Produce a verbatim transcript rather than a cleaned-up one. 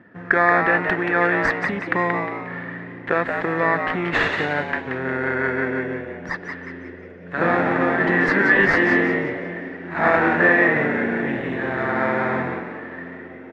God and we are his people, the flocky shepherds. The Lord is risen, hallelujah.